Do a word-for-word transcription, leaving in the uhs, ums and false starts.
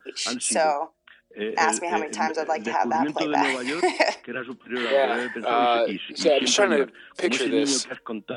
So ask me how many times I'd like to have that playback. yeah, uh, so I'm just trying to picture this.